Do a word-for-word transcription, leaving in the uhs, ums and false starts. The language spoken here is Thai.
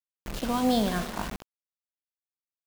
คิดว่ามีนะคะ